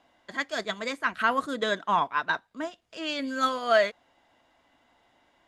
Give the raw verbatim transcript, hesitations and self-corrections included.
แต่ถ้าเกิดยังไม่ได้สั่งข้าวก็คือเดินออกอะแบบไม่อินเลย